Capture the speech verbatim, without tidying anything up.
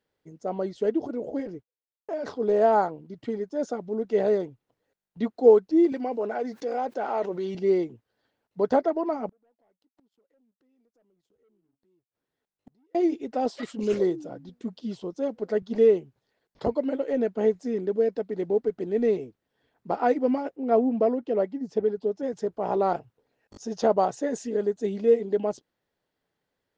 tsamaiso ya dikgwedi-kgwedi e hlolehang, ditwele tse sa bolokeheng, dikoti le mabone a diterata a robehileng. Bothata bona bo bakwa ke puso e mpe le tsamaiso e mpe. D A e tla susumelletsa ditokiso tse potlakileng, tlhokomelo e nepahetseng le boetapele bo pepeneneng. Baahi ba Mangaung ba lokelwa ke ditshebeletso tse tshepahalang, setjhaba se sireletsehileng le mas